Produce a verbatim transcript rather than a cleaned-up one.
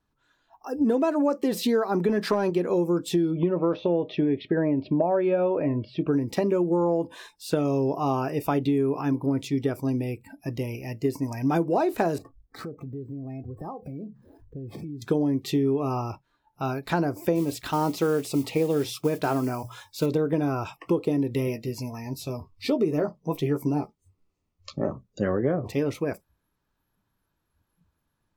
No matter what this year, I'm going to try and get over to Universal to experience Mario and Super Nintendo World. So uh, if I do, I'm going to definitely make a day at Disneyland. My wife has a trip to Disneyland without me because she's going to uh, uh, kind of famous concert, some Taylor Swift, I don't know. So they're going to bookend a day at Disneyland. So she'll be there. We'll have to hear from that. Well, there we go. Taylor Swift.